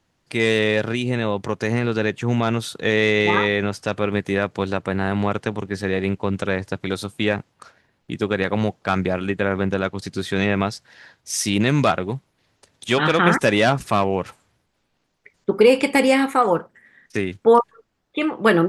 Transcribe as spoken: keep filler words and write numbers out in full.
que rigen o protegen los derechos humanos, ¿Ya? eh, no está permitida pues la pena de muerte porque sería ir en contra de esta filosofía y tocaría como cambiar literalmente la constitución y demás. Sin embargo, yo creo que Ajá. estaría a favor. ¿Tú crees que estarías a favor? Sí. ¿Por qué? Bueno,